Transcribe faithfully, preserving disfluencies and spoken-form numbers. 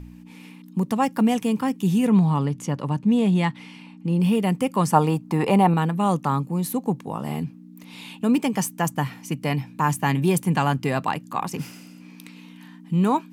Mutta vaikka melkein kaikki hirmuhallitsijat ovat miehiä, niin heidän tekonsa liittyy enemmän valtaan kuin sukupuoleen. No mitenkäs tästä sitten päästään viestintäalan työpaikkaasi? No,